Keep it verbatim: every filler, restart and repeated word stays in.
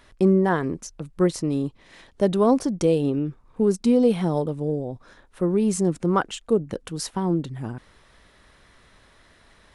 In Nantes of Brittany there dwelt a dame, who was dearly held of all, for reason of the much good that was found in her.